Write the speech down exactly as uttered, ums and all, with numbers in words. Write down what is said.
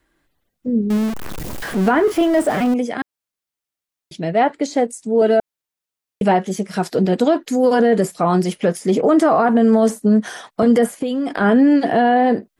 Mhm. Wann fing es eigentlich an, nicht mehr wertgeschätzt wurde, die weibliche Kraft unterdrückt wurde, dass Frauen sich plötzlich unterordnen mussten und das fing an, äh,